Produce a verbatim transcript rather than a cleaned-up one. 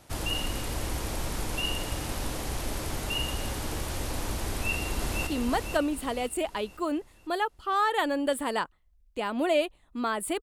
किंमत कमी झाल्याचे ऐकून मला फार आनंद झाला. त्यामुळे माझे